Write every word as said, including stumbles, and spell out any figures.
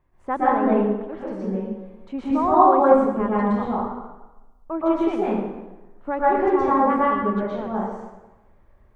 Suddenly, interestingly, two small voices began to talk, or to sing, for I couldn't tell exactly which it was.